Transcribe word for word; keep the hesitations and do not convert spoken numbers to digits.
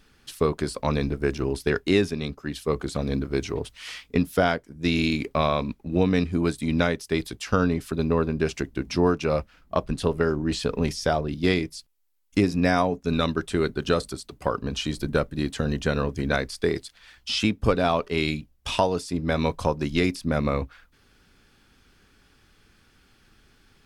focus on individuals. There is an increased focus on individuals. In fact, the um, woman who was the United States Attorney for the Northern District of Georgia up until very recently, Sally Yates, is now the number two at the Justice Department. She's the Deputy Attorney General of the United States. She put out a policy memo called the Yates Memo,